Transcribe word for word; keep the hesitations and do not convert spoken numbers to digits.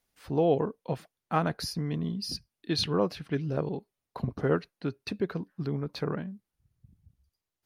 Floor of Anaximenes is relatively level compared to the typical lunar terrain.